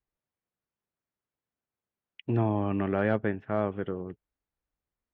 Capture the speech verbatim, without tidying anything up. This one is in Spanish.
No, no lo había pensado, pero